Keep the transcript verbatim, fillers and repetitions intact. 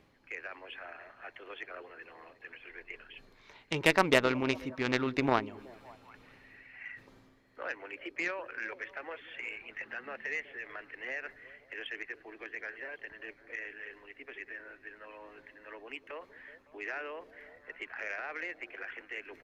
que damos a, a todos y cada uno de, no, de nuestros vecinos. ¿En qué ha cambiado el municipio en el último año? No, el municipio lo que estamos eh, intentando hacer es eh, mantener esos servicios públicos de calidad, tener el, el, el municipio sigue teniendo, teniendo lo bonito, cuidado, es decir, agradable, es decir, que la gente lo